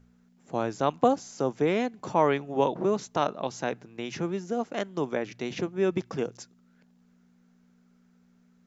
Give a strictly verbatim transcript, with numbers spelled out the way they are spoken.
For example, survey and coring work will start outside the nature reserve and no vegetation will be cleared.